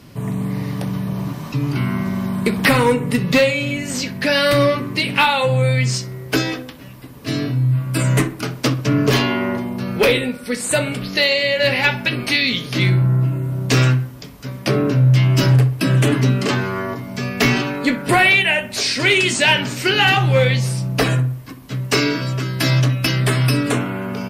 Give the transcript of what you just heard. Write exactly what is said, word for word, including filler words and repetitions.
You count the days, you count the hours, waiting for something to happen to you. You pray that trees and flowers